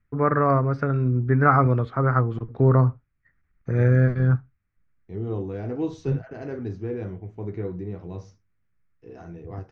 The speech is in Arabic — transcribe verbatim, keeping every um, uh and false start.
بره مثلا بنلعب انا واصحابي حجز الكوره. آه. جميل والله. يعني بص، انا انا بالنسبه لي لما اكون فاضي كده والدنيا خلاص، يعني واحد